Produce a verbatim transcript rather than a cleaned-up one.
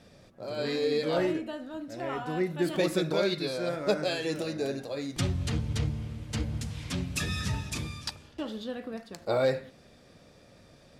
Les droïdes d'Adventure. Les droïdes de Space and Droid. Les droïdes, les droïdes. J'ai déjà la couverture. Ah ouais.